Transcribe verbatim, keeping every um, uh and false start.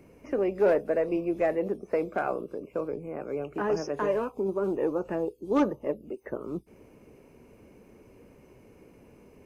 Actually good, but I mean, you got into the same problems that children have, or young people I, have. I often wonder what I would have become